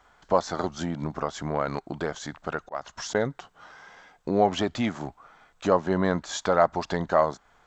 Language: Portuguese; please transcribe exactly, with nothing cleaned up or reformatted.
possa reduzir no próximo ano o déficit para quatro por cento. Um objetivo que obviamente estará posto em causa